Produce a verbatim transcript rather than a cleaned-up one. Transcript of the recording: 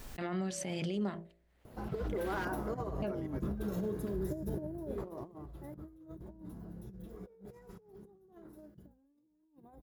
Llamamos eh, Lima.